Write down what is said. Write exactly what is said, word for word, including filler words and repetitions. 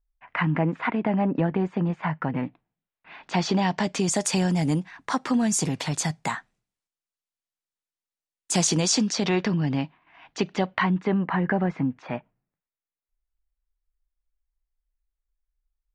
강간 살해당한 여대생의 사건을 자신의 아파트에서 재현하는 퍼포먼스를 펼쳤다. 자신의 신체를 동원해 직접 반쯤 벌거벗은 채